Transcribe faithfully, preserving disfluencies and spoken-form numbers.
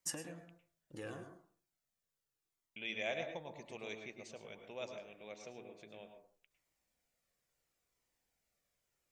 ¿En serio? ¿Ya? Lo ideal es como que tú lo dejes, no sé, pues, en tu casa, en un lugar seguro, sino